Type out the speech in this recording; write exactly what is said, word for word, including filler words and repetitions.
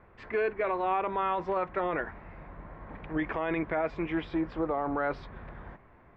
It's good, got a lot of miles left on her. Reclining passenger seats with armrests.